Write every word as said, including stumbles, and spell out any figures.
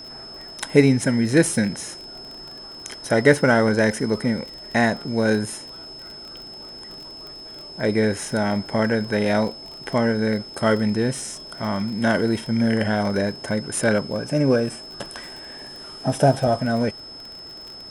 hitting some resistance. So I guess what I was actually looking at was, I guess, um, part of the out part of the carbon disc. Um, not really familiar how that type of setup was. Anyways, I'll stop talking. I'll let you.